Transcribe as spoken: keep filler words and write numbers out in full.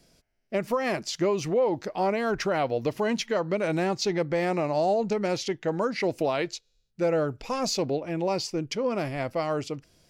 And France goes woke on air travel. The French government announcing a ban on all domestic commercial flights that are possible in less than two and a half hours of